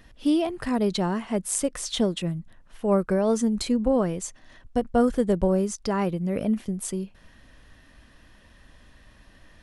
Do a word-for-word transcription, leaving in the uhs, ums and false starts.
He and Khadija had six children, four girls and two boys, but both of the boys died in their infancy.